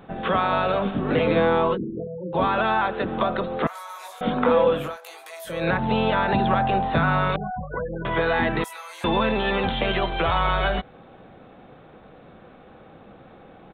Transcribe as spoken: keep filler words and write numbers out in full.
Problem, nigga, I was guala, I said fuck a problem. I was rocking bitch when I see y'all niggas rocking time. Feel like this, you wouldn't even change your flaws.